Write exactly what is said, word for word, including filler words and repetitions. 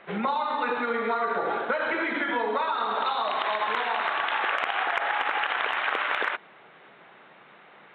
Marvelous, doing wonderful. Let's give these people a round of applause.